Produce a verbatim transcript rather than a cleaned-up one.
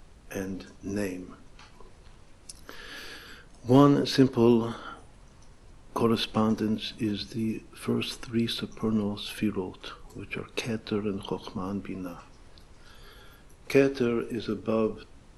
and name. One simple correspondence is the first three supernal sfirot, which are Keter and Chokhmah and Binah. Keter is above